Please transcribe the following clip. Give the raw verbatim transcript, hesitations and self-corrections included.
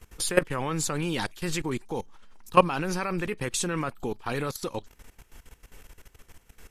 바이러스의 병원성이 약해지고 있고 더 많은 사람들이 백신을 맞고 바이러스 억